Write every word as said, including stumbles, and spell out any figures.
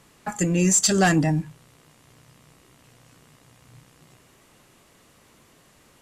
the news to London.